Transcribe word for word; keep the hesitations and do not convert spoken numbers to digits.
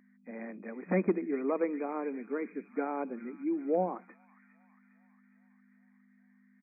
And uh, we thank you that you're a loving God and a gracious God, and that you want